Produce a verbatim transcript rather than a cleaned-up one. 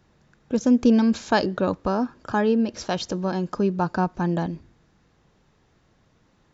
Chrysanthemum Fried Grouper Curry Mixed Vegetable and Kuih Bakar Pandan